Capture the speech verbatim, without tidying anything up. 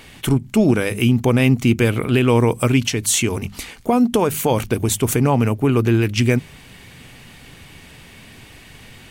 strutture imponenti per le loro ricezioni. Quanto è forte questo fenomeno, quello del gigante?